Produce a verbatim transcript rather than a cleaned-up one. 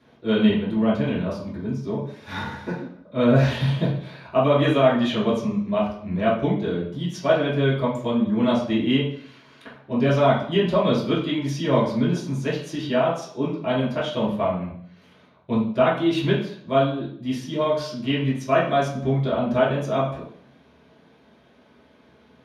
Äh, nee, wenn du Ryan Tannehill hast und gewinnst so. äh, aber wir sagen, Deshaun Watson macht mehr Punkte. Die zweite Wette kommt von Jonas punkt de und der sagt, Ian Thomas wird gegen die Seahawks mindestens sechzig Yards und einen Touchdown fangen. Und da gehe ich mit, weil die Seahawks geben die zweitmeisten Punkte an Tight Ends ab.